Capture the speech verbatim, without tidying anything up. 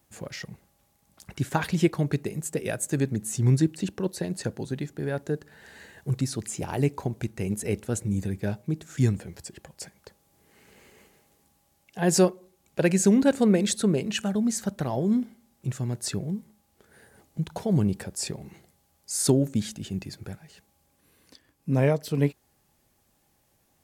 Forschung. Die fachliche Kompetenz der Ärzte wird mit siebenundsiebzig Prozent sehr positiv bewertet und die soziale Kompetenz etwas niedriger mit vierundfünfzig Prozent. Also bei der Gesundheit von Mensch zu Mensch, warum ist Vertrauen, Information und Kommunikation so wichtig in diesem Bereich? Naja, zunächst